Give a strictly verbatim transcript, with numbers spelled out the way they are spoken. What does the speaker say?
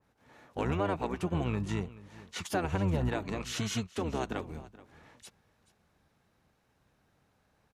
얼마나 밥을 조금 먹는지 식사를 하는 게 아니라 그냥 시식 정도 하더라고요.